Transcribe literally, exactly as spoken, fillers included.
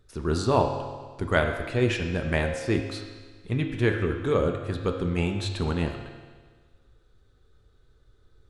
The result, the gratification that man seeks. Any particular good is but the means to an end.